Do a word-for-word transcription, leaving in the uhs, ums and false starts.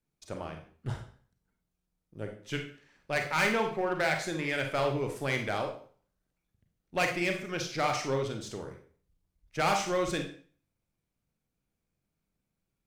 to mind. like, just, like I know quarterbacks in the N F L who have flamed out. Like the infamous Josh Rosen story. Josh Rosen